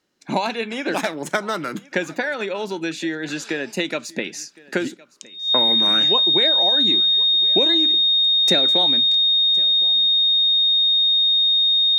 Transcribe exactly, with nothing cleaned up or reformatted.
Oh, I didn't either. Well, none, none. Because apparently Ozil this year is just going to take up space. Because oh my, what? Where are you? What are you? Taylor Twellman. Taylor Twellman.